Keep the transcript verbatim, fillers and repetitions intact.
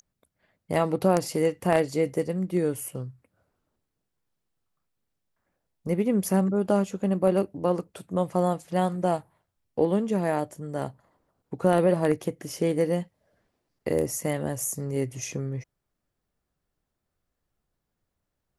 Yani bu tarz şeyleri tercih ederim diyorsun. Ne bileyim sen böyle daha çok hani balık, balık tutma falan filan da olunca hayatında bu kadar böyle hareketli şeyleri e, sevmezsin diye düşünmüş.